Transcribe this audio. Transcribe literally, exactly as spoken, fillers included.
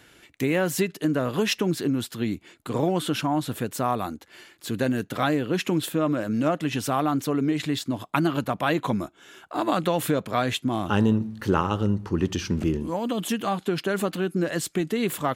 Der sieht in der Rüstungsindustrie große Chance für Saarland. Zu den drei Rüstungsfirmen im nördlichen Saarland sollen möglichst noch andere dabei kommen. Aber dafür bräuchte man einen klaren politischen Willen. Ja, das sieht auch der stellvertretende S P D-Fraktion.